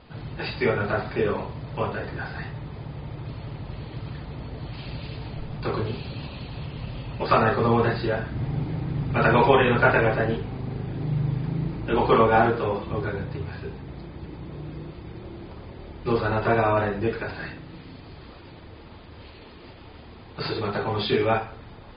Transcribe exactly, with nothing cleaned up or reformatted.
必要な助けをお与えください。特に幼い子供たちやまたご高齢の方々にご苦労があると伺っています。どうぞあなたが憐れんでください。そしてまたこの週は